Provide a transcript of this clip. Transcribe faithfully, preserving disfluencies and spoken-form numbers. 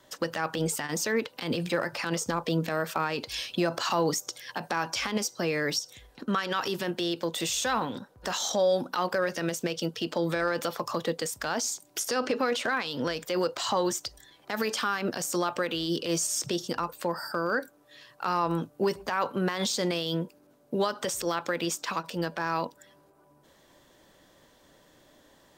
without being censored. And if your account is not being verified, your post about tennis players might not even be able to show. The whole algorithm is making people very difficult to discuss. Still, people are trying. Like, they would post every time a celebrity is speaking up for her um, without mentioning what the celebrity is talking about.